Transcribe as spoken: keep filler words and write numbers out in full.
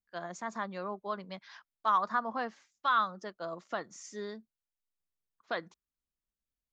个沙茶牛肉锅里面煲，他们会放这个粉丝粉